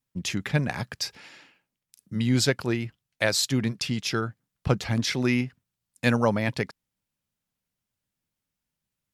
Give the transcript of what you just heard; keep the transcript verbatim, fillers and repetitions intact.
to connect musically as student teacher, potentially in a romantic